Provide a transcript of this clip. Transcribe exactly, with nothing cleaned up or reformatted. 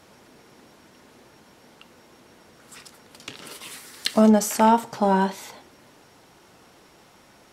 On the soft cloth,